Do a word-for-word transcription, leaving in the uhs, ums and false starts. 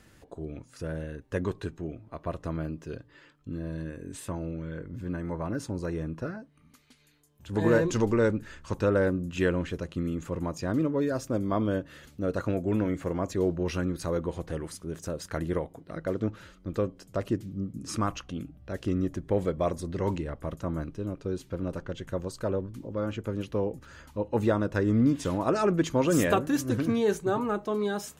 w te, tego typu apartamenty są wynajmowane, są zajęte? Czy w ogóle, czy w ogóle hotele dzielą się takimi informacjami? No bo jasne, mamy no, taką ogólną informację o obłożeniu całego hotelu w, w, w skali roku, tak? Ale to, no to takie smaczki, takie nietypowe, bardzo drogie apartamenty, no to jest pewna taka ciekawostka, ale obawiam się pewnie, że to owiane tajemnicą, ale, ale być może nie. Statystyk nie znam, natomiast